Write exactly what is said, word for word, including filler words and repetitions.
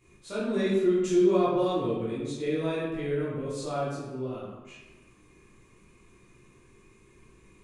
Suddenly, through two oblong openings, daylight appeared on both sides of the lounge.